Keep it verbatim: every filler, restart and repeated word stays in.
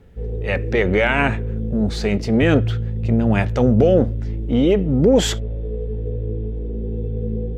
É pegar um sentimento que não é tão bom e buscar